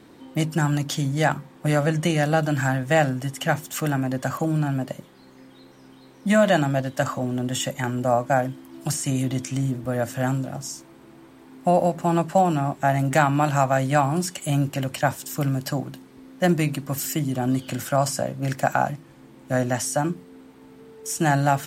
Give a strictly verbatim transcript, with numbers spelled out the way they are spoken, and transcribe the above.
Mitt namn är Kia och jag vill dela den här väldigt kraftfulla meditationen med dig. Gör denna meditation under tjugoett dagar och se hur ditt liv börjar förändras. Ho'oponopono är en gammal hawaiiansk enkel och kraftfull metod. Den bygger på fyra nyckelfraser, vilka är: jag är ledsen, snälla